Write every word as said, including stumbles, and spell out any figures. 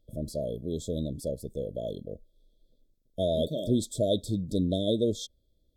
I'm sorry, reassuring themselves that they're valuable. Uh, okay. Please try to deny their sh-